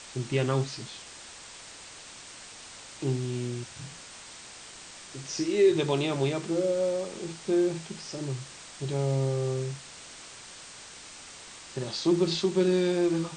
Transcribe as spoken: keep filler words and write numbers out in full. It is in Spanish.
Sentía náuseas. Y sí, le ponía muy a prueba este, este examen. Era, era súper, súper